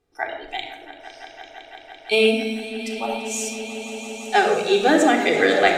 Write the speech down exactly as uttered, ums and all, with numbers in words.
Incredibly banger. A twelve. Oh, Eva is my favorite, like,